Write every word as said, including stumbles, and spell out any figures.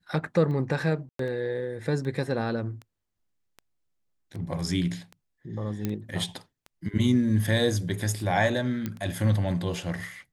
اكتر منتخب آه، فاز بكأس العالم. البرازيل. البرازيل صح. قشطة. مين فاز بكأس العالم ألفين وتمنتاشر؟